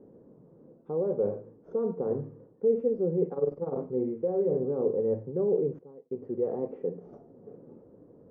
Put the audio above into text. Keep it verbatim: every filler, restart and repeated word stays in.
However, sometimes patients who hit our staff may be very unwell and have no insight into their actions.